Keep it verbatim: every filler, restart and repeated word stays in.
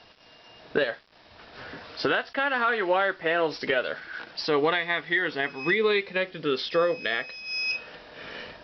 There. So that's kind of how you wire panels together. So what I have here is I have a relay connected to the strobe neck.